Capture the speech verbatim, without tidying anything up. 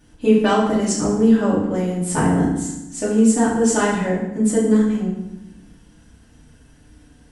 He felt that his only hope lay in silence, so he sat beside her and said nothing.